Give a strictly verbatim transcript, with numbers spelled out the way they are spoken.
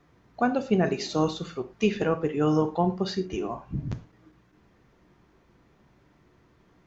cuando finalizó su fructífero periodo compositivo.